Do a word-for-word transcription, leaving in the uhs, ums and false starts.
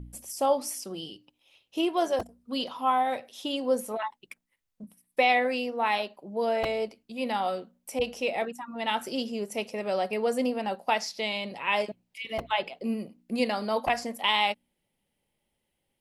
so sweet. He was a sweetheart. He was like very like would, you know, take care every time we went out to eat, he would take care of it. Like it wasn't even a question. I didn't like, n- you know, no questions asked.